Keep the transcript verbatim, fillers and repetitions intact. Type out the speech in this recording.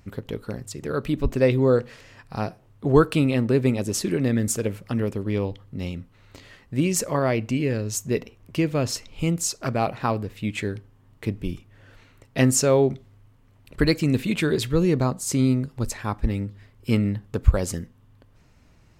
in cryptocurrency. There are people today who are uh, working and living as a pseudonym instead of under the real name. These are ideas that give us hints about how the future could be. And so predicting the future is really about seeing what's happening in the present.